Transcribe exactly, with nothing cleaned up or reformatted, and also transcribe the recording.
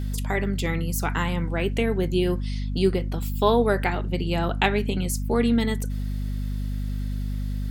postpartum journey, so I am right there with you. You get the full workout video. Everything is forty minutes